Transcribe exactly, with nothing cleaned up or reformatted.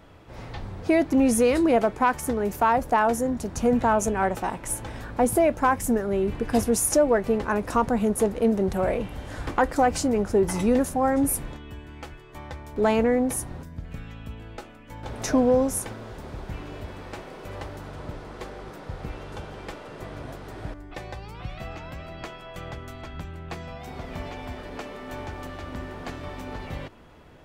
Here at the museum, we have approximately five thousand to ten thousand artifacts. I say approximately because we're still working on a comprehensive inventory. Our collection includes uniforms, lanterns, tools,